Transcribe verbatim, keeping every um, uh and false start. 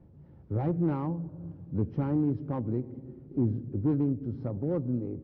Right now, the Chinese public is willing to subordinate